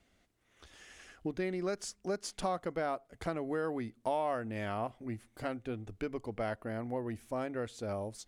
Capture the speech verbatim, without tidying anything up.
Well, Danny, let's let's talk about kind of where we are now. We've kind of done the biblical background, where we find ourselves.